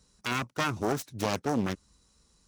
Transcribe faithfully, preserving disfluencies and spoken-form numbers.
आपका होस्ट या तो मैं